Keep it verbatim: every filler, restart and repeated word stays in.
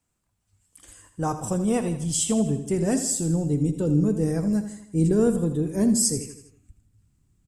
La première édition de Télès selon des méthodes modernes est l'œuvre de Hensée.